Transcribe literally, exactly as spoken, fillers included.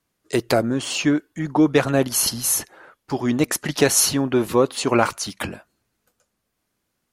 est à Monsieur Ugo Bernalicis, pour une explication de vote sur l'article.